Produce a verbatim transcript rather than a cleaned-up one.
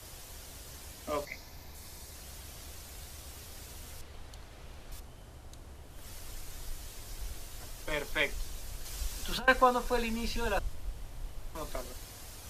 Ok. Perfecto. ¿Tú sabes cuándo fue el inicio de la... No,